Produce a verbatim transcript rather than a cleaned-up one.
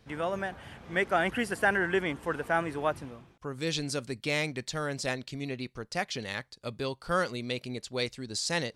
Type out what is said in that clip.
Development, make uh, increase the standard of living for the families of Watsonville. Provisions of the Gang Deterrence and Community Protection Act, a bill currently making its way through the Senate,